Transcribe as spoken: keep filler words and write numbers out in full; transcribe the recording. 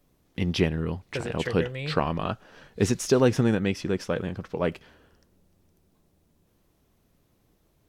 in general childhood trauma, is it still like something that makes you like slightly uncomfortable? Like,